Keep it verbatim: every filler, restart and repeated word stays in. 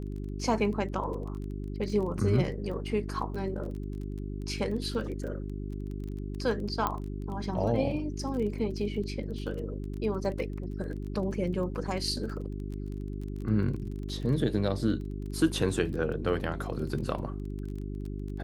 夏天快到了嘛，尤其我之前有去考那个潜水的证照，然后想说，哎、哦，终于可以继续潜水了，因为我在北部，可能冬天就不太适合。嗯，潜水证照是是潜水的人都一定要考这个证照吗？